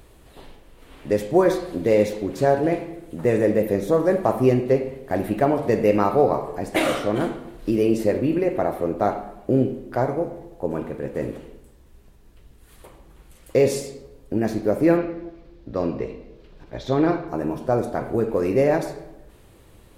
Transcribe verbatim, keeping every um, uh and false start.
Después de escucharle, desde el defensor del paciente, calificamos de demagoga a esta persona y de inservible para afrontar un cargo como el que pretende. Es una situación donde la persona ha demostrado estar hueco de ideas,